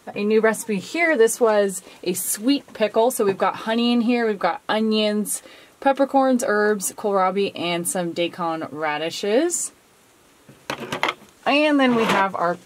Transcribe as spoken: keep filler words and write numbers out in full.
A new recipe here. This was a sweet pickle. So we've got honey in here, we've got onions, peppercorns, herbs, kohlrabi, and some daikon radishes. And then we have our